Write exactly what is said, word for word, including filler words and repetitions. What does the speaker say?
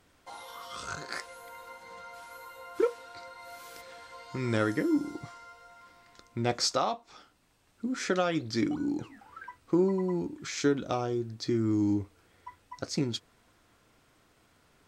And there we go. Next up, who should I do? Who should I do? That seems...